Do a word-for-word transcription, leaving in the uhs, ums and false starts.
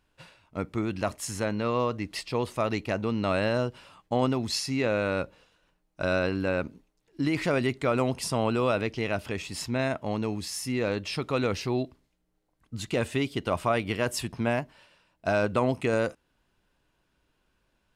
un peu de l'artisanat, des petites choses, faire des cadeaux de Noël. On a aussi euh, euh, le, les Chevaliers de Colomb qui sont là avec les rafraîchissements. On a aussi euh, du chocolat chaud, du café qui est offert gratuitement. Euh, donc, euh,